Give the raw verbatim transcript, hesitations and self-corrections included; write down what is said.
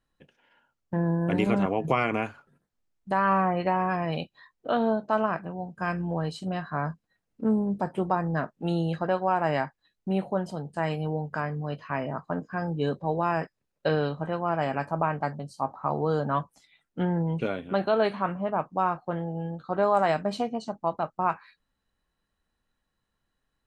อือันนี้เขาถามว่ามกว้างๆนะได้ได้เออตลาดในวงการมวยใช่ไหมคะอืมปัจจุบันน่ะมีเขาเรียกว่าอะไรอ่ะมีคนสนใจในวงการมวยไทยอ่ะค่อนข้างเยอะเพราะว่าเออเขาเรียกว่าอะไรอะรัฐบาลดันเป็นซอฟต์พาวเวอร์เนาะอืมใช่ครับมันก็เลยทำให้แบบว่าคนเขาเรียกว่าอะไรอ่ะไม่ใช่แค่เฉพาะแบบว่า